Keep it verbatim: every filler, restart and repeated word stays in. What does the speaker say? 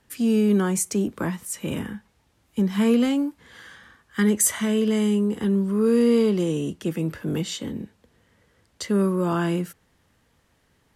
Few nice deep breaths here. Inhaling and exhaling and really giving permission to arrive.